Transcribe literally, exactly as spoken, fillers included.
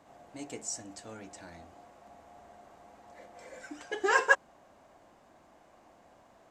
Make it Suntory time.